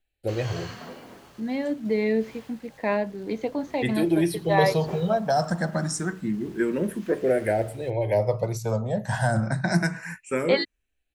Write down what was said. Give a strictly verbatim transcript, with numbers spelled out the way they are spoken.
da minha rua. Meu Deus, que complicado. E você consegue E na tudo sua isso começou com cidade? uma gata que apareceu aqui, viu? Eu não fui procurar gato nenhum, a gata apareceu na minha casa, Ele, sabe?